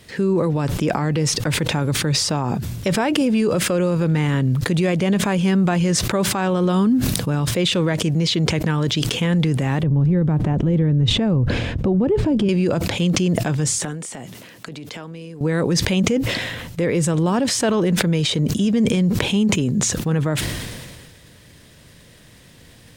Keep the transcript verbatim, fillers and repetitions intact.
who or what the artist or photographer saw. If I gave you a photo of a man, could you identify him by his profile alone? Well, facial recognition technology can do that, and we'll hear about that later in the show. But what if I gave you a painting of a sunset? Could you tell me where it was painted? There is a lot of subtle information even in paintings. One of our